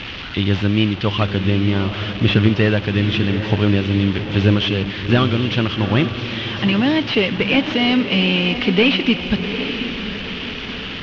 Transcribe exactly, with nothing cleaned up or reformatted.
יזמים מתוך האקדמיה, משלבים את הידע האקדמי שלהם, חוברים ליזמים, וזה מה ש... זה המנגנון שאנחנו רואים. אני אומרת שבעצם, כדי שתתפתח...